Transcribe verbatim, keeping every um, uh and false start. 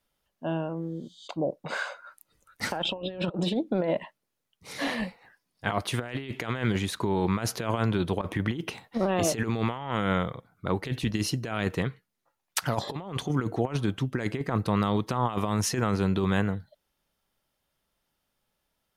Euh, bon, ça a changé aujourd'hui, mais... Alors, tu vas aller quand même jusqu'au Master un de droit public, ouais. Et c'est le moment euh, bah, auquel tu décides d'arrêter. Alors, comment on trouve le courage de tout plaquer quand on a autant avancé dans un domaine ?